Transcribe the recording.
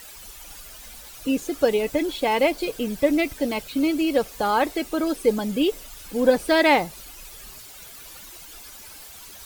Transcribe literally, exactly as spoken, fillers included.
इस पर्यटन शैह्रै च इंटरनैट्ट कनैक्शनें दी रफ्तार ते भरोसेमंदी पुरअसर ऐ।